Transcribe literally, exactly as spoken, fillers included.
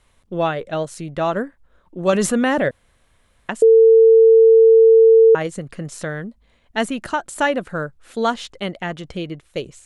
Why, Elsie, daughter, what is the matter? asked eyes in concern as he caught sight of her flushed and agitated face.